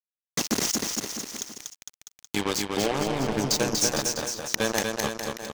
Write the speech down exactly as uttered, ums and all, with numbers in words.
He was born in Vicenza, Veneto.